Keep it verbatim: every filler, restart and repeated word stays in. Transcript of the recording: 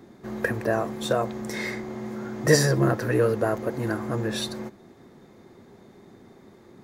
pimped out. So this is what the video is about, but you know, I'm just